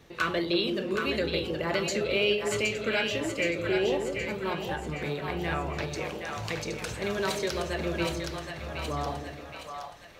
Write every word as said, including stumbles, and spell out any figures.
Amélie, the movie, they're making that into a stage production. Very cool. I love that movie. I know, I do. I do. Anyone else here love that movie? Love.